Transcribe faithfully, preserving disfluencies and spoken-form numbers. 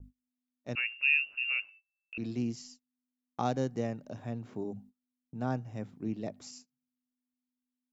and release other than a handful, none have relapsed.